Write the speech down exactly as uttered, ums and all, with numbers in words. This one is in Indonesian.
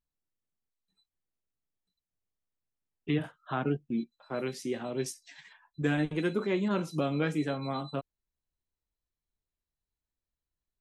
Iya, harus sih, harus sih, harus. Dan kita tuh kayaknya harus bangga sih sama, sama